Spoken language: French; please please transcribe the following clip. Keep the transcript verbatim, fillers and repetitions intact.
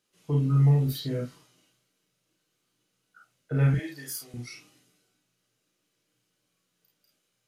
redoublement de fièvre. Elle avait eu des songes.